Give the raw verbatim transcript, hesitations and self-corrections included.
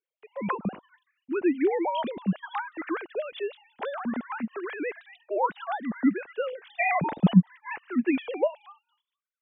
Whether your mom finds dresswatches, ceramics, or try to prove yourself, something so